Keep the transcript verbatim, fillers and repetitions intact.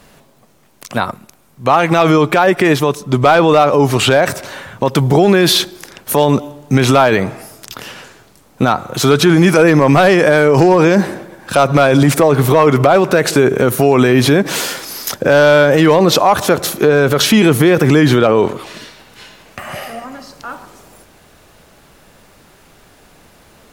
Nou, waar ik naar wil kijken is wat de Bijbel daarover zegt. Wat de bron is van misleiding. Nou, zodat jullie niet alleen maar mij eh, horen, gaat mijn lieftallige vrouw de Bijbelteksten eh, voorlezen. Uh, in Johannes acht, vers, uh, vers vierenveertig lezen we daarover. Johannes acht,